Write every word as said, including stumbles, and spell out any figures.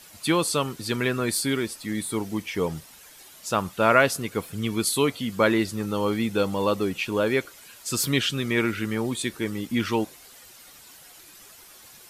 тесом, земляной сыростью и сургучом. Сам Тарасников, невысокий, болезненного вида молодой человек, со смешными рыжими усиками и желтыми